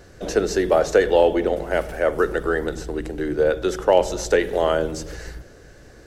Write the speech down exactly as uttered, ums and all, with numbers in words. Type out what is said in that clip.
In Tennessee, by state law, we don't have to have written agreements, and we can do that. This crosses state lines.